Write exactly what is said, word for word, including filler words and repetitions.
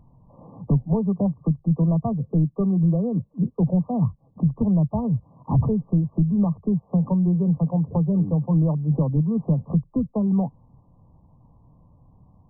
Donc moi je pense qu'il faut qu'il tourne la page, et comme le dit Daniel, au contraire, qu'il tourne la page. Après, c'est, c'est but marqué cinquante-deuxième, cinquante-troisième qui en font le meilleur buteur des Bleus, c'est un truc totalement